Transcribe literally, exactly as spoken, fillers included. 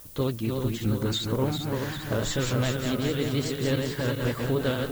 итоги, полученный «Газпром». Все же на этой неделе десять лет прихода